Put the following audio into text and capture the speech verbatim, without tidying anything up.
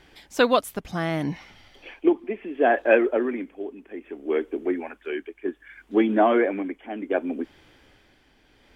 So what's the plan? Look, this is a, a, a really important piece of work that we want to do because we know, and when we came to government with